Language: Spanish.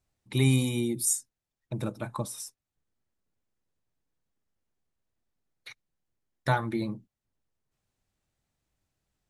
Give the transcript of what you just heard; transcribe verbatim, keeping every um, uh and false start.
clips, entre otras cosas. También.